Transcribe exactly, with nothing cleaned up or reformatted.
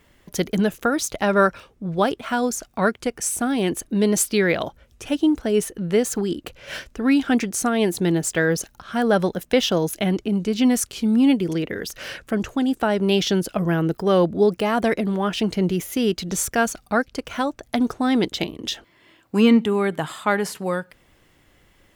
in the first ever White House Arctic Science Ministerial, taking place this week. three hundred science ministers, high-level officials, and indigenous community leaders from twenty-five nations around the globe will gather in Washington, D C to discuss Arctic health and climate change. We endured the hardest work